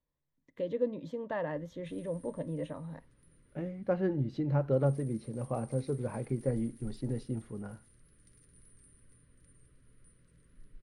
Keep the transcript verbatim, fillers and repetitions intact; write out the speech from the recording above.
给这个女性带来的其实是一种不可逆的伤害。哎，但是女性她得到这笔钱的话，她是不是还可以再有有新的幸福呢？